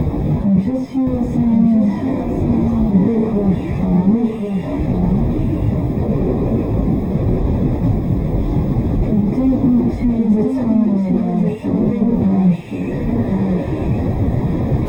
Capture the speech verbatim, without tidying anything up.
just using a big brush brush and didn't use a tiny brush, a big brush.